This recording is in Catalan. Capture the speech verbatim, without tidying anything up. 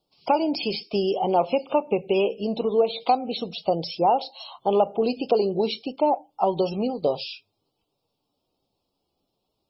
Cal insistir en el fet que el P P introdueix canvis substancials en la política lingüística el dos mil dos.